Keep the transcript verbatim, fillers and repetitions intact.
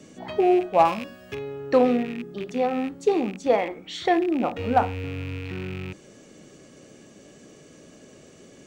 枯黄，冬已经渐渐深浓了。